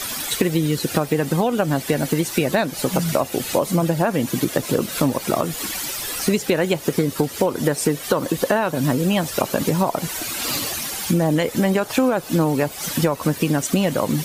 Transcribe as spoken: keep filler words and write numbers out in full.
skulle vi ju såklart vilja behålla de här spelarna, för vi spelar ändå så pass bra fotboll så man behöver inte byta klubb från vårt lag. Så vi spelar jättefin fotboll dessutom utöver den här gemenskapen vi har. Men, men jag tror att nog att jag kommer finnas med dem